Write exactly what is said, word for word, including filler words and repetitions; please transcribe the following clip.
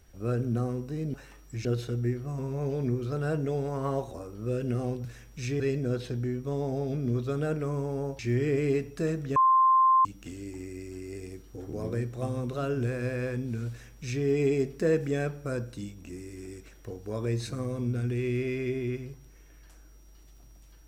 Venant des noces buvons, nous en allons en revenant. J'ai des noces buvons, nous en allons. J'étais bien fatigué pour boire et prendre haleine. J'étais bien fatigué pour boire et s'en aller.